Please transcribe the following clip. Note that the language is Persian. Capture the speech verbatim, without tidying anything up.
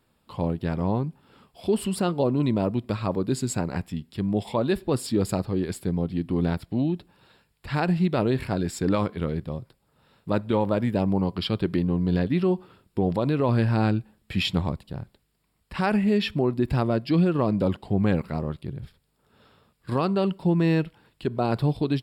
کارگران، خصوصا قانونی مربوط به حوادث صنعتی که مخالف با سیاست‌های استعماری دولت بود، طرحی برای خلع سلاح ارائه داد و داوری در مناقشات بین‌المللی رو به عنوان راه حل پیشنهاد کرد. طرحش مورد توجه راندال کومر قرار گرفت. راندال کومر که بعدها خودش